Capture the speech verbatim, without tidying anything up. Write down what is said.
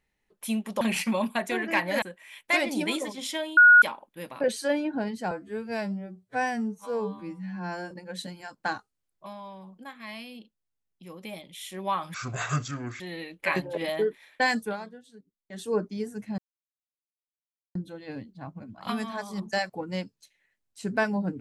听不懂什么吗？就是感觉但是你的意思是声音小，对吧？对，声音很小，就感觉伴奏比他的那个声音要大。哦，那还有点失望，是吧？就是感觉，但主要就是也是我第一次看周杰伦演唱会嘛，因为他之前在国内其实办过很多。